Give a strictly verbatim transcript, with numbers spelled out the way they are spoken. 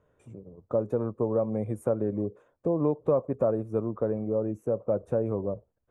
Cultural programme में हिस्सा ले लिए तो लोग तो आपकी तारीफ ज़रूर करेंगे और इससे आपका अच्छा ही होगा।